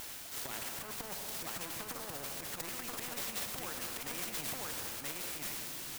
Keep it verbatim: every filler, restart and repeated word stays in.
Flash purple, flash purple, the completely fantasy sport made easy. Made easy.